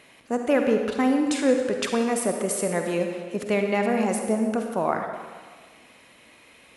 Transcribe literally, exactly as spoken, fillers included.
Let there be plain truth between us at this interview if there never has been before.